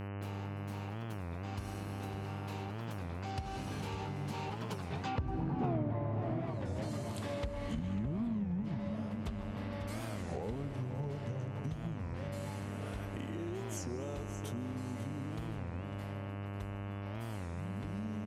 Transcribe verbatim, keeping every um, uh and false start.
It's up to you.